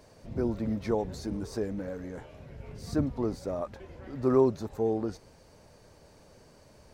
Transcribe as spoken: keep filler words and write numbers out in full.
building jobs in the same area. Simple as that. The roads are full. There's